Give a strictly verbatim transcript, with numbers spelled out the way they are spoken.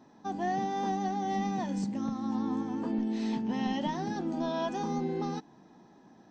Gone, but I'm not on my